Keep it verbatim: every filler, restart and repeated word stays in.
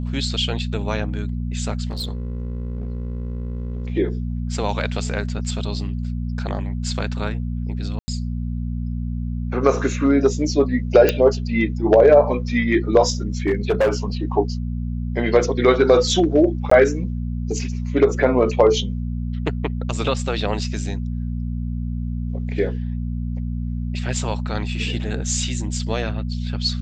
höchstwahrscheinlich The Wire mögen. Ich sag's mal so. Okay. Ist aber auch etwas älter, zweitausend, keine Ahnung, zwei, drei, irgendwie sowas. Ich habe das Gefühl, das sind so die gleichen Leute, die The Wire und die Lost empfehlen. Ich habe beides noch nicht geguckt. Irgendwie, weil es auch die Leute immer zu hoch preisen, dass ich das Gefühl habe, das kann nur enttäuschen. Also Lost habe ich auch nicht gesehen. Okay. Ich weiß aber auch gar nicht, wie viele Seasons Wire hat. Ich hab's